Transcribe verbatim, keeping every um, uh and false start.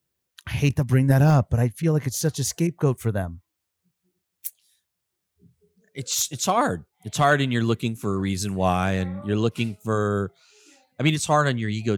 I hate to bring that up, but I feel like it's such a scapegoat for them. It's it's hard. It's hard, and you're looking for a reason why, and you're looking for. I mean, it's hard on your ego